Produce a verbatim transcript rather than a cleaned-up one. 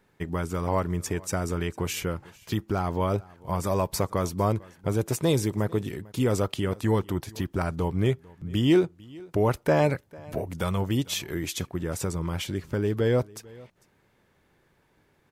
ezzel a harminchét százalékos triplával az alapszakaszban. Azért azt nézzük meg, hogy ki az, aki ott jól tud triplát dobni. Bill, Porter, Bogdanovics, ő is csak ugye a szezon második felébe jött.